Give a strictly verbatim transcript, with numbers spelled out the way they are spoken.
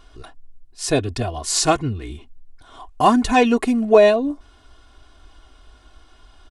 said Adela suddenly. "Aren't I looking well?"